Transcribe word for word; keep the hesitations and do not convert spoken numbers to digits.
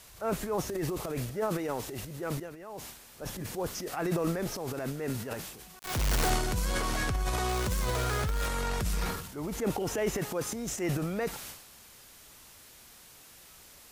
influencer les autres avec bienveillance. Et je dis bien bienveillance parce qu'il faut aller dans le même sens, dans la même direction. Le huitième conseil, cette fois-ci, c'est de mettre